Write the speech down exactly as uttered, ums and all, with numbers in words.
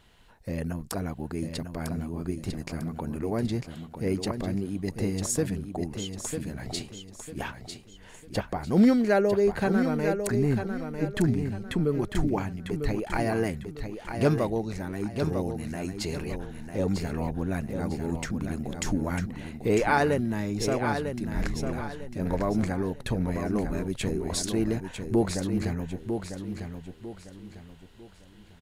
eh nawucala ko ke iJapan wabethi letla amagondelo kanje iJapan ibethe seven goals kufika nje ya Japan omunye umdlalo ke iCanada nayigcinile ithumbe ithumbe ngo two one betha iIreland ngemva kokudlala idraw neNigeria eh umdlalo wabo landeka ko uthumbile ngo two one iIreland nayo isakwazi ukudinga ngoba umdlalo wokthoma yaloba yabetshwa iAustralia bokudlala umdlalo bokudlala umdlalo bokudlala umdlalo